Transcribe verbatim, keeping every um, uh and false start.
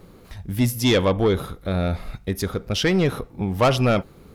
Везде, в обоих э, этих отношениях важно